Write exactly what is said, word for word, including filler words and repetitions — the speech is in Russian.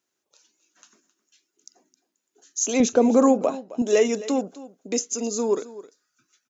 слишком грубо для youtube без цензуры